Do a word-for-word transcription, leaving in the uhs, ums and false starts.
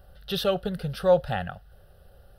just open Control Panel.